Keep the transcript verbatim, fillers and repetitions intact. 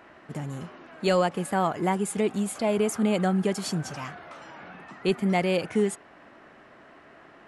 오더니 여호와께서 라기스를 이스라엘의 손에 넘겨주신지라. 이튿날에 그